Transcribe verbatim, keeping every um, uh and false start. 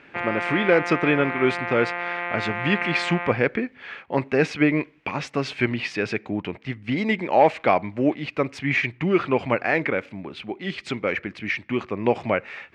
meine Freelancer drinnen größtenteils, also wirklich super happy und deswegen passt das für mich sehr, sehr gut. Und die wenigen Aufgaben, wo ich dann zwischendurch nochmal eingreifen muss, wo ich zum Beispiel zwischendurch dann nochmal